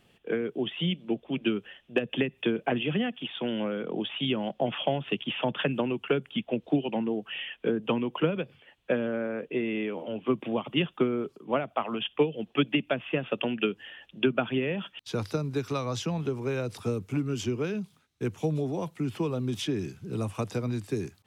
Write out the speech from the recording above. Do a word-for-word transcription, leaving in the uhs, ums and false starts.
euh, aussi beaucoup de, d'athlètes algériens qui sont euh, aussi en, en France et qui s'entraînent dans nos clubs, qui concourent dans nos, euh, dans nos clubs. Euh, et on veut pouvoir dire que, voilà, par le sport, on peut dépasser un certain nombre de, de barrières. Certaines déclarations devraient être plus mesurées et promouvoir plutôt l'amitié et la fraternité.